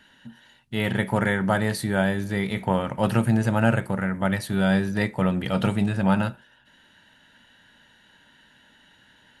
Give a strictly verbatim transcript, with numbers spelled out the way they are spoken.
eh, recorrer varias ciudades de Ecuador, otro fin de semana recorrer varias ciudades de Colombia, otro fin de semana